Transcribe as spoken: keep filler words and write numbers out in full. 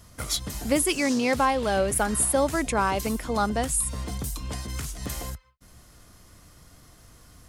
Visit your nearby Lowe's on Silver Drive in Columbus